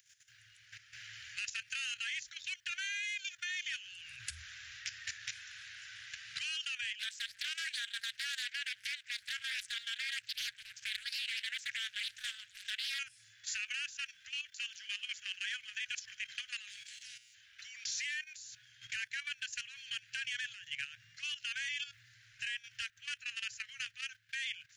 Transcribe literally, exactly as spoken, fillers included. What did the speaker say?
La centrata, Isco junto a Bale, Bale gol de Bale. La centrada i la rematada Gareth Bale, que entrava des del darrere, que havia pogut fer rull i gairebé s'ha quedat la dintre de la porteria. S'abracen tots els jugadors del Real Madrid, ha sortit tota la conscients que acaben de salvar momentàniament la Lliga. Gol de Bale, trenta-quatre de la segona part, Bale.